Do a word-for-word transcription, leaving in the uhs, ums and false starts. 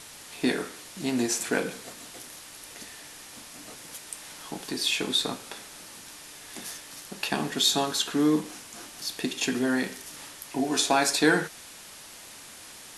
here in this thread. Hope this shows up. A countersunk screw is pictured very oversized here.